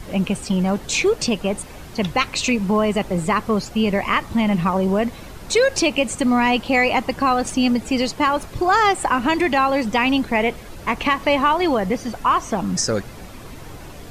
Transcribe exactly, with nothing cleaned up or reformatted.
and Casino, two tickets to Backstreet Boys at the Zappos Theater at Planet Hollywood, two tickets to Mariah Carey at the Coliseum at Caesars Palace, plus a one hundred dollars dining credit at Cafe Hollywood. This is awesome. So